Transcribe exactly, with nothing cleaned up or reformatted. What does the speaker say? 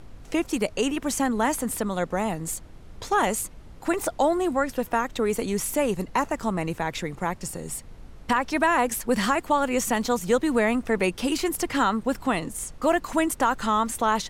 fifty to eighty percent less than similar brands. Plus, Quince only works with factories that use safe and ethical manufacturing practices. Pack your bags with high-quality essentials you'll be wearing for vacations to come with Quince. Go to quince.com slash